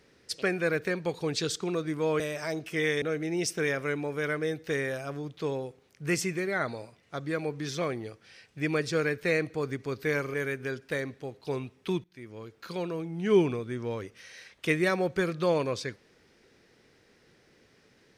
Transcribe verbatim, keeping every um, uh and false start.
spendere tempo con ciascuno di voi. E anche noi ministri avremmo veramente avuto, desideriamo, abbiamo bisogno di maggiore tempo, di poter avere del tempo con tutti voi, con ognuno di voi. Chiediamo perdono se